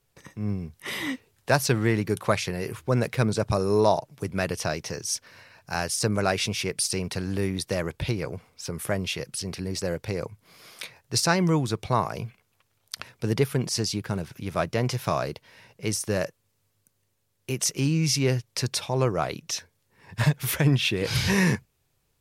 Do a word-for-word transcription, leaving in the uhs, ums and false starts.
Mm. That's a really good question. It's one that comes up a lot with meditators. Uh, some relationships seem to lose their appeal. Some friendships seem to lose their appeal. The same rules apply, but the difference, as you kind of you've identified, is that it's easier to tolerate friendship